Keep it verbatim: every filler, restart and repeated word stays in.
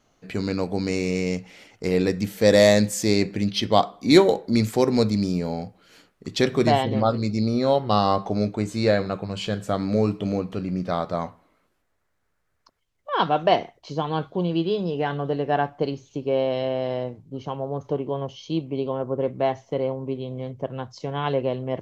più o meno come eh, le differenze principali. Io mi informo di mio e cerco di Bene. informarmi di mio, ma comunque sia è una conoscenza molto molto limitata. Ah, vabbè, ci sono alcuni vitigni che hanno delle caratteristiche, diciamo, molto riconoscibili, come potrebbe essere un vitigno internazionale che è il